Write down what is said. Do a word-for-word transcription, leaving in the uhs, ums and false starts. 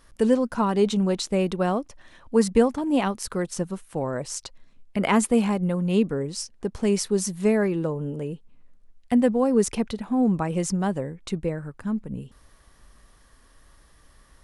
The little cottage in which they dwelt was built on the outskirts of a forest, and as they had no neighbors, the place was very lonely, and the boy was kept at home by his mother to bear her company.